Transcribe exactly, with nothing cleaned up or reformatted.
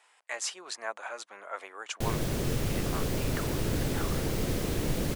as he was now the husband of a rich woman and on a tour of the tower.